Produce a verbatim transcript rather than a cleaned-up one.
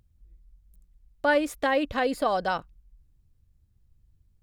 भाई सताई ठाई सौ दा